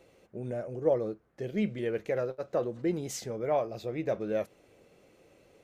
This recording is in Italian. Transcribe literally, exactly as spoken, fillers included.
un, un ruolo terribile perché era trattato benissimo, però la sua vita poteva